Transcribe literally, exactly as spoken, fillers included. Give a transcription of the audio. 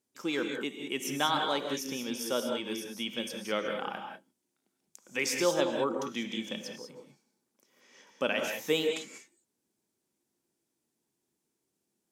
clear, it, it's not like this team is suddenly this defensive juggernaut. They still have work to do defensively. But I think